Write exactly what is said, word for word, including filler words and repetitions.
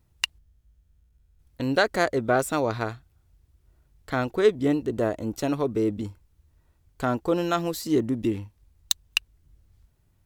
Ndaka ebiasa wɔ ha. Kanko ebien deda nkyɛn hɔ baabi. Kanko no n'ahosu yɛ bibire.